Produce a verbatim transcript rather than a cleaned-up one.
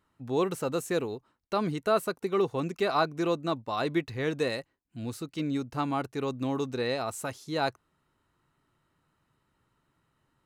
Board ಸದಸ್ಯರು ತಮ್ ಹಿತಾಸಕ್ತಿಗಳು ಹೊಂದ್ಕೆ ಆಗ್ದಿರೋದ್ನ ಬಾಯ್ಬಿಟ್ ಹೇಳ್ದೇ ಮುಸುಕಿನ್ ಯುದ್ಧ ಮಾಡ್ತಿರೋದ್ ನೋಡುದ್ರೆ ಅಸಹ್ಯ ಆಗ್ತಿದೆ.